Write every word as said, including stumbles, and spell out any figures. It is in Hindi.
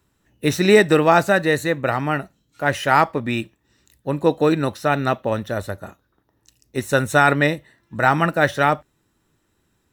इसलिए दुर्वासा जैसे ब्राह्मण का शाप भी उनको कोई नुकसान न पहुंचा सका। इस संसार में ब्राह्मण का श्राप